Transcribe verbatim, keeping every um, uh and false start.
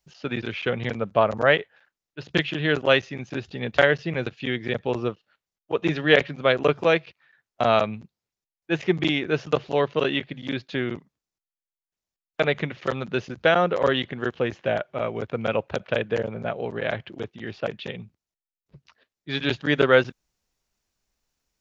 So these are shown here in the bottom right. This picture here is lysine, cysteine, and tyrosine as a few examples of what these reactions might look like. Um, this can be, this is the chlorophyll that you could use to kind of confirm that this is bound, or you can replace that uh, with a metal peptide there, and then that will react with your side chain. These are just read the residue.